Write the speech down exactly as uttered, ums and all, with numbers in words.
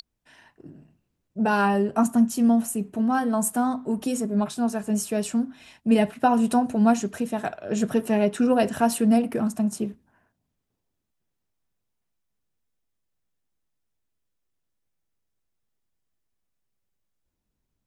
Bah, instinctivement, c'est pour moi l'instinct, ok, ça peut marcher dans certaines situations, mais la plupart du temps, pour moi, je préfère, je préférais toujours être rationnelle que instinctive.